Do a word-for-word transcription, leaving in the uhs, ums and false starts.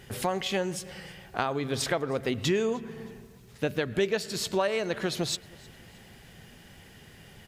functions. Uh, we've discovered what they do, that their biggest display in the Christmas